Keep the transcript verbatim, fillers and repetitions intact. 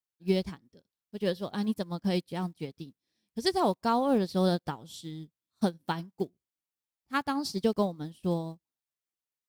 约谈的，会觉得说啊你怎么可以这样决定？可是在我高二的时候的导师很反骨，他当时就跟我们说，